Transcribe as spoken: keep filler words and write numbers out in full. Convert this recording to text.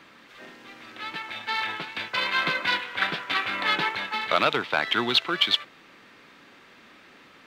Another factor was purchase